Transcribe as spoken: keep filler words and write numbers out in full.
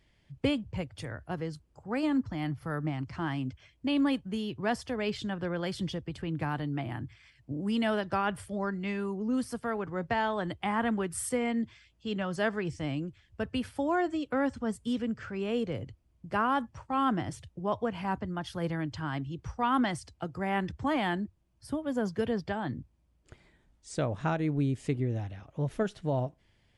big picture of his grand plan for mankind, namely the restoration of the relationship between God and man. We know that God foreknew Lucifer would rebel and Adam would sin. He knows everything. But before the earth was even created, God promised what would happen much later in time. He promised a grand plan, so it was as good as done. So how do we figure that out? Well, first of all,